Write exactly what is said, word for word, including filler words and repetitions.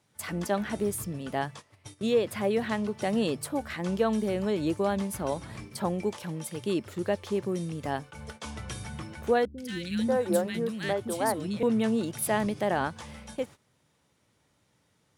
잠정 합의했습니다. 이에 자유한국당이 초강경 대응을 예고하면서 전국 경색이 불가피해 보입니다. 구월 연휴 주말 동안 일곱 명이 익사함에 따라